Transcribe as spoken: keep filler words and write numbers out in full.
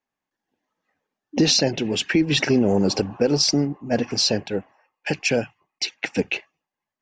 This center was previously known as the Beilinson Medical Center, Petah Tikva.